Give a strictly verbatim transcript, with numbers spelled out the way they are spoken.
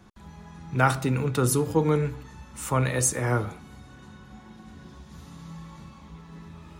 Nach den Untersuchungen von Sr.